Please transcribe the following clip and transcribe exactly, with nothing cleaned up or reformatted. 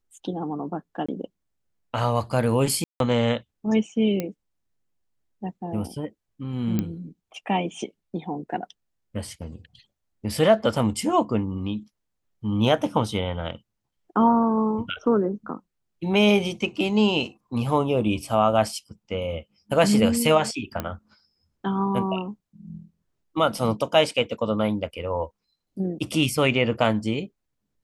きなものばっかりで。ああ、わかる。美味しいよね。美味しい。だから、でもそれ、ううん。ん、近いし、日本から。確かに。でもそれだったら多分中国に似合ったかもしれない。ああ、そうですか。イメージ的に日本より騒がしくて、騒がうしいというか、せわん。しいかな。あなんか、あ、まあ、その都会しか行ったことないんだけど、うん。生き急いでる感じ